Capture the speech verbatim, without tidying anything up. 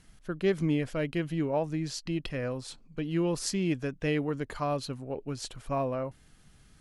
Forgive me if I give you all these details, but you will see that they were the cause of what was to follow.